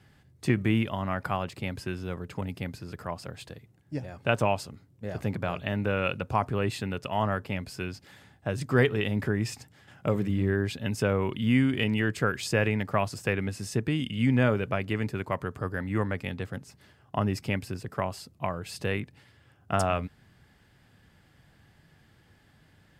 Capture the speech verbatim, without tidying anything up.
to be on our college campuses, over twenty campuses across our state. Yeah. yeah. That's awesome yeah. to think about. And the, the population that's on our campuses has greatly increased over the years. And so you in your church setting across the state of Mississippi, you know that by giving to the cooperative program, you are making a difference on these campuses across our state. Um,